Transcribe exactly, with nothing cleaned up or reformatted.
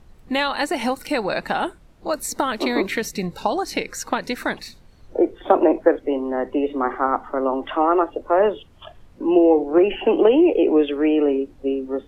Now, as a healthcare worker, what sparked mm-hmm. your interest in politics? Quite different. It's something that's been uh, dear to my heart for a long time, I suppose. More recently, it was really the